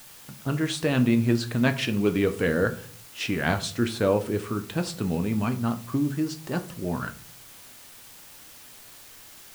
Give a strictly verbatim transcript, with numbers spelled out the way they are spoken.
Understanding his connection with the affair, she asked herself if her testimony might not prove his death warrant.